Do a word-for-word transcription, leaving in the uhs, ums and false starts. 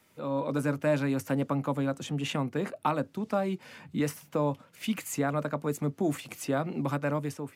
o, o dezerterze i o scenie punkowej lat osiemdziesiątych, ale tutaj jest to fikcja, no taka powiedzmy półfikcja. Bohaterowie są